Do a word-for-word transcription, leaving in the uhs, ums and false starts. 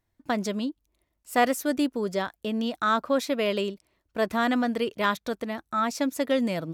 പഞ്ചമി, സരസ്വതീ പൂജ എന്നീ ആഘോഷവേളയിൽ പ്രധാനമന്ത്രി രാഷ്ട്രത്തിന് ആശംസകൾ നേർന്നു.